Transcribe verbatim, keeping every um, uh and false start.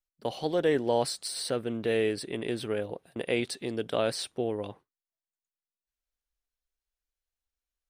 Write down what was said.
The holiday lasts seven days in Israel and eight in the diaspora.